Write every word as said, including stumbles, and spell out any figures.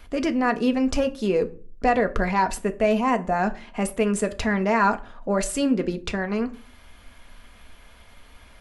They did not even take you. Better, perhaps, that they had, though, as things have turned out, or seem to be turning.